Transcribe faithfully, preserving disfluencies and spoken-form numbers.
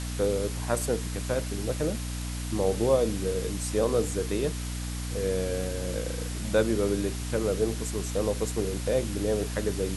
آه، تحسن في كفاءة المكنة. موضوع ال- الصيانة الذاتية، آه، ده بيبقى بالاتفاق ما بين قسم الصيانة وقسم الإنتاج، بنعمل حاجة زي